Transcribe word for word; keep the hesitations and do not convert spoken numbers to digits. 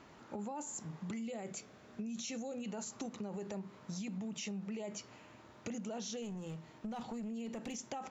У вас, блядь, ничего не доступно в этом ебучем, блядь, предложении. Нахуй мне эта приставка